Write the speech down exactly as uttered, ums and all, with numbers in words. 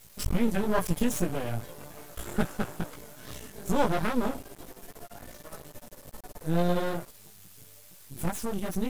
Springt halt immer auf die Kiste daher. So, was haben wir? Äh, was würde ich als nächstes